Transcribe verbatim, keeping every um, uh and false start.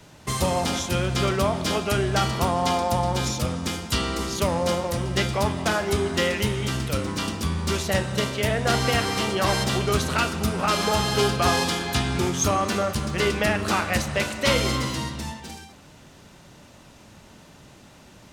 Force de l'ordre de la France sont des compagnies d'élite, de Saint-Étienne à Perpignan ou de Strasbourg à Montauban. Nous sommes les maîtres à respecter.